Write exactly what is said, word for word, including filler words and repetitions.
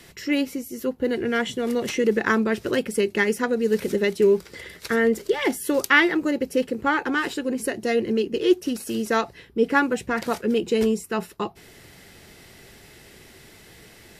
Tracy's is Open International. I'm not sure about Amber's, but like I said, guys, have a wee look at the video. And yes, yeah, so I am going to be taking part. I'm actually going to sit down and make the A T Cs up, make Amber's pack up, and make Jenny's stuff up.